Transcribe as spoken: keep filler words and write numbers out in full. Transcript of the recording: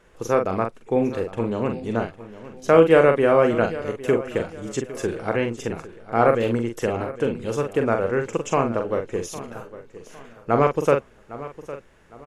호사나맛 공 대통령은 이날 사우디아라비아와 이란, 에티오피아, 이집트, 아르헨티나, 아랍에미리트 연합 등 여섯 개 나라를 초청한다고 발표했습니다. 라마포사